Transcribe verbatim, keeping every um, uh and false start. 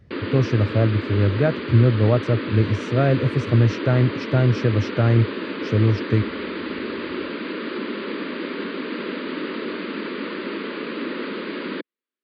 אותו של החייל בקריית גת, פניות בוואטסאפ לישראל אפס חמש שתיים שתיים שבע שתיים שלוש תשע.